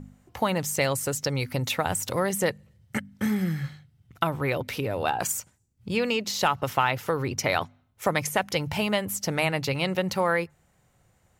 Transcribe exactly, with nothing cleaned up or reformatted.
point of sale system you can trust, or is it a real P O S? You need Shopify for retail. From accepting payments to managing inventory,